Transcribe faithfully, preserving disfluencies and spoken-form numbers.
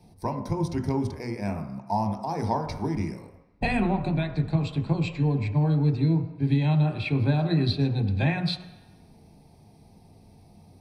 From Coast to Coast A M on iHeartRadio. And welcome back to Coast to Coast. George Noory with you. Viviana Chiavelli is in advanced